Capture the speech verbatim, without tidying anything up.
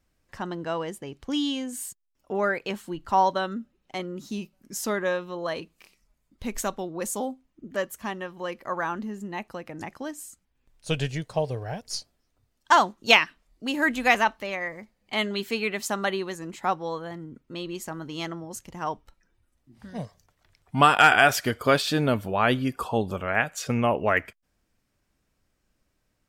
come and go as they please, or if we call them and he sort of like picks up a whistle that's kind of like around his neck like a necklace. So did you call the rats? Oh, yeah. We heard you guys up there, and we figured if somebody was in trouble, then maybe some of the animals could help. Hmm. Might I ask a question of why you called the rats and not like